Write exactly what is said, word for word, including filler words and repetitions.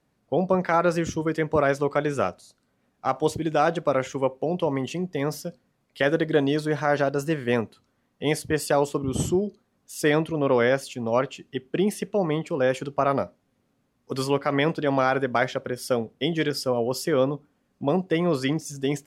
com pancadas e chuva e temporais localizados. Há possibilidade para chuva pontualmente intensa, queda de granizo e rajadas de vento, em especial sobre o sul, centro, noroeste, norte e principalmente o leste do Paraná. O deslocamento de uma área de baixa pressão em direção ao oceano mantém os índices de